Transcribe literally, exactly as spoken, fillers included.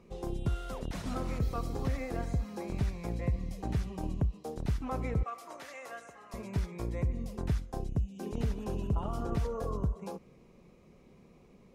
Mage papuera sumileni, mage papuera sumileni.